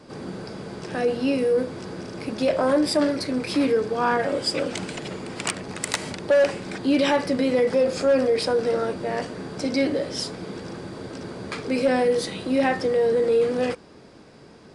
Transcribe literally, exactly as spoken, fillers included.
how you could get on someone's computer wirelessly. But you'd have to be their good friend or something like that to do this, because you have to know the name of their